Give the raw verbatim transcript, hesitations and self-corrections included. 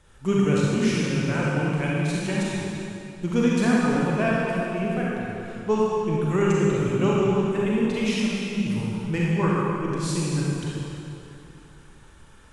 Good resolution and a bad one can be suggested. The good example and the bad can be effective. Both encouragement of the noble and imitation of the evil may work with the same method.